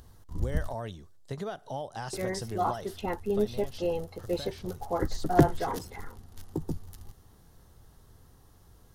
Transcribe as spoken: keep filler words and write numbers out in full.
Where are you? Think about all aspects Bears of your lost life. Lost a championship game to Bishop McCourt of Johnstown.